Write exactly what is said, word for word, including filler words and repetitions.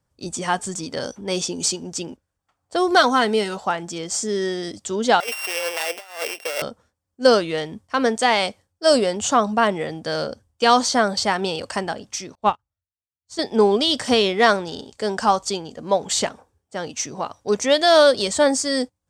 以及他自己的内心心境。这部漫画里面有一个环节是主角一群人来到一个乐园，他们在乐园创办人的雕像下面有看到一句话，是努力可以让你更靠近你的梦想，这样一句话。我觉得也算是